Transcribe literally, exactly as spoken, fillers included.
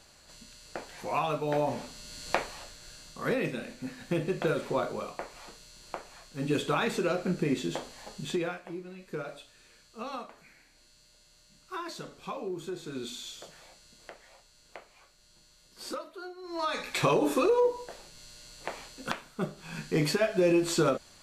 volleyball or anything, it does quite well. And just dice it up in pieces. You see how it evenly cuts. Uh, I suppose this is something like tofu, except that it's uh,